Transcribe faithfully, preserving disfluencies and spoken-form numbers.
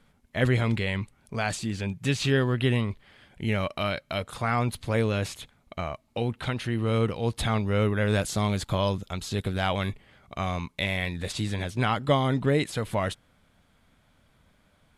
every home game last season. This year we're getting, you know, a, a Clowns playlist, uh, Old Country Road, Old Town Road, whatever that song is called. I'm sick of that one. Um, and the season has not gone great so far.